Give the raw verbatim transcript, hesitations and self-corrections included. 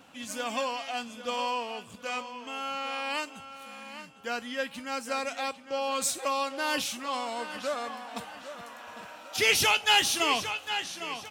ایزه ها انداختم من، در یک نظر عباس را نشناختم. چی شد نشناخت؟